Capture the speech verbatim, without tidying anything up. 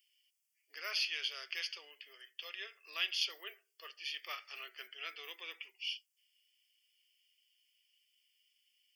Gràcies a aquesta última victòria, l'any següent participà en el Campionat d'Europa de clubs.